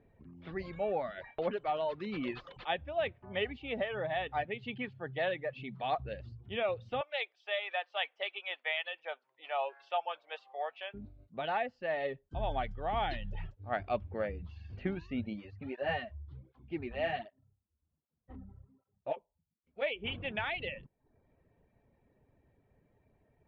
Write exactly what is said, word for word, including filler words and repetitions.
three more. What about all these? I feel like maybe she hit her head. I think she keeps forgetting that she bought this. You know, some may say that's like taking advantage of, you know, someone's misfortune. But I say, I'm on my grind. All right, upgrades. Two C Ds. Give me that. Give me that. Oh, wait, he denied it.